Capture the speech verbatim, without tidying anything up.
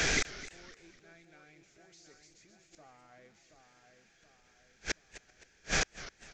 four eight nine nine, four six two five.